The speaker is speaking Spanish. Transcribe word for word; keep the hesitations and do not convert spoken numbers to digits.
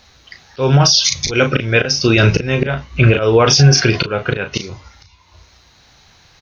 Thomas fue la primera estudiante negra en graduarse en escritura creativa.